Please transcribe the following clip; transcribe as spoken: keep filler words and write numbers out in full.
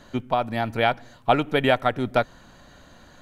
උත්පාදන යන්ත්‍රයක් අලුත් වැඩියා කටයුත්තක්